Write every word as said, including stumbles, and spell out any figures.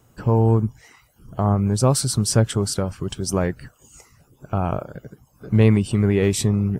cold. Um, there's also some sexual stuff, which was like uh, mainly humiliation